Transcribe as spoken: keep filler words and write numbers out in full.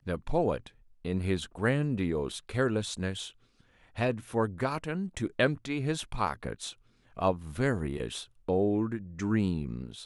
The poet, in his grandiose carelessness, had forgotten to empty his pockets of various old dreams.